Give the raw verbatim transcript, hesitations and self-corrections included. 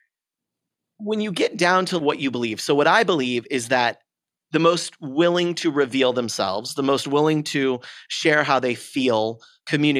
when you get down to what you believe, so what I believe is that the most willing to reveal themselves, the most willing to share how they feel, communicate